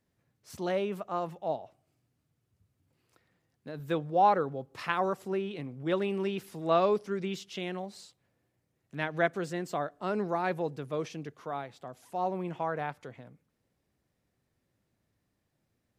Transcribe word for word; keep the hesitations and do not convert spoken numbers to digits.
slave of all. The water will powerfully and willingly flow through these channels, and that represents our unrivaled devotion to Christ, our following hard after him.